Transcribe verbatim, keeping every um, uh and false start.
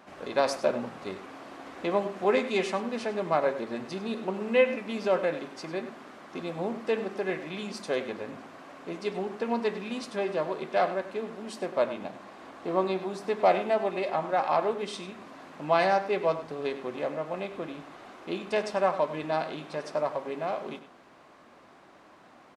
এই রাস্তার মধ্যে, এবং পড়ে গিয়ে সঙ্গে সঙ্গে মারা গেলেন। যিনি অন্যের রিলিজ অর্ডার লিখছিলেন তিনি মুহূর্তের ভেতরে রিলিজড হয়ে গেলেন। এই যে মুহূর্তের মধ্যে রিলিজড হয়ে যাব, এটা আমরা কেউ বুঝতে পারি না, এবং এই বুঝতে পারি না বলে আমরা আরও বেশি মায়াতে বদ্ধ হয়ে পড়ি। আমরা মনে করি এইটা ছাড়া হবে না, এইটা ছাড়া হবে না, ওই